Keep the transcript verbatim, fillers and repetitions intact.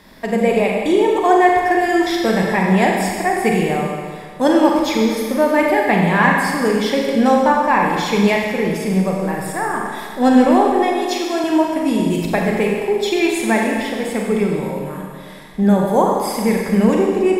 Благодаря им он открыл, что наконец прозрел. Он мог чувствовать, обонять, слышать, но пока еще не открылись у него глаза, он ровно ничего не мог видеть под этой кучей свалившегося бурелома. Но вот сверкнули перед